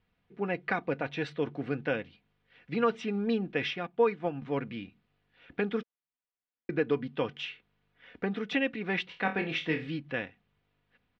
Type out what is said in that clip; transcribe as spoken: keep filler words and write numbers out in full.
Pune capăt acestor cuvântări. Vino-ți în minte și apoi vom vorbi. Pentru ce de dobitoci? Pentru ce ne privești ca pe niște vite?